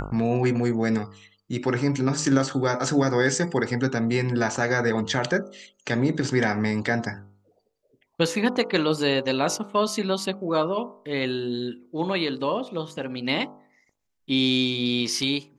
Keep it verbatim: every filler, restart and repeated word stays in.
Muy, muy bueno. Y por ejemplo, no sé si lo has jugado, has jugado ese, por ejemplo, también la saga de Uncharted, que a mí, pues mira, me encanta. Pues fíjate que los de The Last of Us sí los he jugado, el uno y el dos los terminé y sí.